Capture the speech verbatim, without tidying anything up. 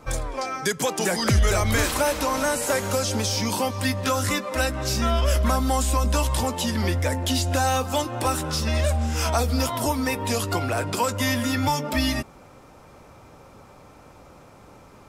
Des potes ont voulu me la mettre. Frais dans la sacoche, mais je suis rempli d'or et platine. Maman s'endort tranquille, méga quicheta avant de partir. Avenir prometteur comme la drogue et l'immobilier.